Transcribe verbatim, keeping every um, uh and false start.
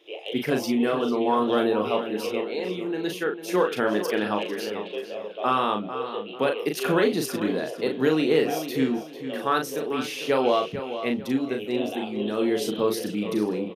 because you know in the long run it'll help your skin, and even in the short short term it's going to help your skin. Um, but it's courageous to do that. It really is, to constantly show up and do the things that you know you're supposed to be doing,